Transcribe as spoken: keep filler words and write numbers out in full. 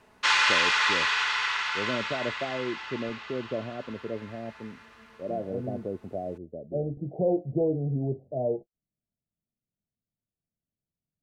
So it's just, we're going to try to fight to make sure it don't happen. If it doesn't happen, whatever. It's not those surprises that do. And to quote Jordan, who was out,